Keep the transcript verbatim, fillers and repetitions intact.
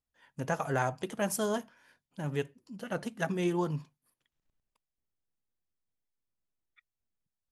người ta gọi là pick up dancer ấy, là việc rất là thích đam mê luôn.